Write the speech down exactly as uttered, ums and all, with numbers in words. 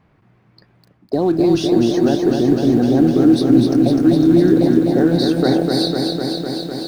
Delegations representing the members meet every year in Paris, France.